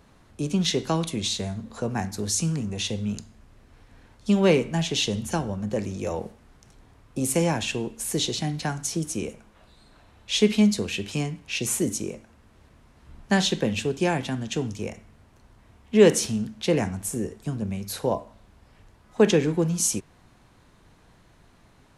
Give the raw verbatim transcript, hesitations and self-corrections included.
一定是高举神和满足心灵的生命，因为那是神造我们的理由。以赛亚书四十三章七节，诗篇九十篇十四节，那是本书第二章的重点。热情这两个字用的没错，或者如果你喜